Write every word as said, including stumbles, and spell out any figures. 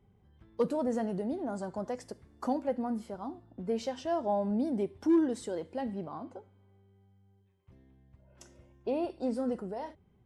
Autour des années deux mille, dans un contexte complètement différent, des chercheurs ont mis des poules sur des plaques vibrantes et ils ont découvert